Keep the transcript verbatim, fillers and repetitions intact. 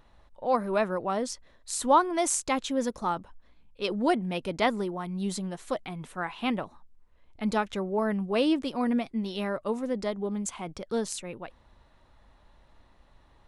or whoever it was, swung this statue as a club. It would make a deadly one using the foot end for a handle. And Doctor Warren waved the ornament in the air over the dead woman's head to illustrate what